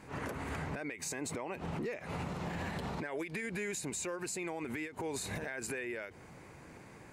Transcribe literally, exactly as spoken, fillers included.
That makes sense, don't it? Yeah. Now we do do some servicing on the vehicles as they uh,